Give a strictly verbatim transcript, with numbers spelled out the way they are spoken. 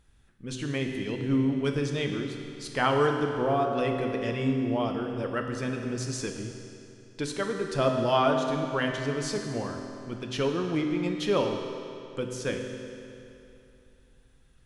Mister Mayfield, who, with his neighbors, scoured the broad lake of eddying water that represented the Mississippi, discovered the tub lodged in the branches of a sycamore, with the children weeping and chilled, but safe.